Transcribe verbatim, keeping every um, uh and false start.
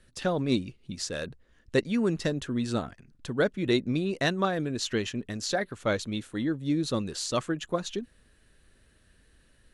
"Tell me," he said, "that you intend to resign, to repudiate me and my administration and sacrifice me for your views on this suffrage question?"